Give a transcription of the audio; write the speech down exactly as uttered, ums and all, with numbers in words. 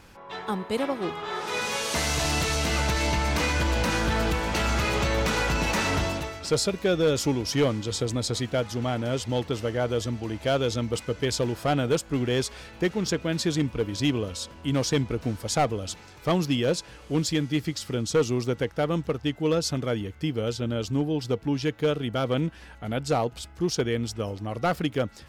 Amb Pere Begur. La cerca de solucions a les necessitats humanes, moltes vegades embolicades amb el paper cel·lofana del progrés, té conseqüències imprevisibles i no sempre confessables. Fa uns dies, uns científics francesos detectaven partícules radiactives en els núvols de pluja que arribaven en els Alps procedents del nord d'Àfrica.